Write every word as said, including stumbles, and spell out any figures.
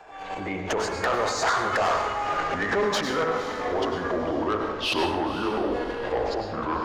連續成交咗三間，而今次咧，我就要報道咧上去呢一度發生嘅咧